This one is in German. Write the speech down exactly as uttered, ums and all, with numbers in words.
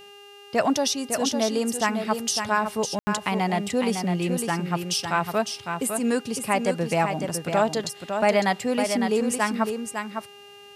Der Unterschied der zwischen der lebenslangen Haftstrafe und einer natürlichen einer lebenslangen Haftstrafe, Haftstrafe ist die Möglichkeit, ist die Möglichkeit der Bewährung. Der Bewährung. Das bedeutet, das bedeutet bei der natürlichen, bei der natürlichen lebenslangen Haftstrafe